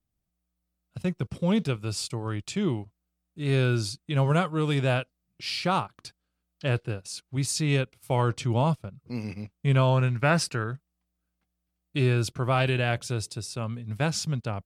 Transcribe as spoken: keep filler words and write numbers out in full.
I think the point of this story too is, you know, we're not really that shocked at this. We see it far too often. Mm-hmm. You know, an investor is provided access to some investment op-